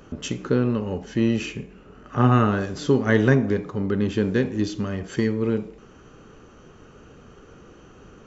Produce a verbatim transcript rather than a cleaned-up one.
chicken or fish ah so I like that combination that is my favourite